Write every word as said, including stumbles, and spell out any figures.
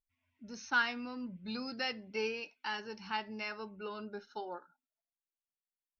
The Simum blew that day as it had never blown before.